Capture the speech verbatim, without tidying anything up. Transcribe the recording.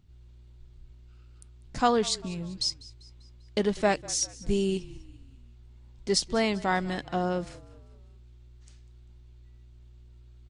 color schemes. It affects the display environment of